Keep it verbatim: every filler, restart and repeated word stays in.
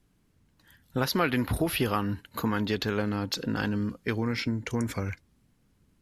Lass mal den Profi ran, kommandierte Lennart in einem ironischen Tonfall.